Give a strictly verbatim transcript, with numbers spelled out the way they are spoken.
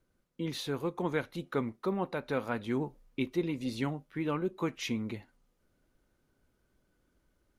Il se reconvertit comme commentateur radio et télévision puis dans le coaching.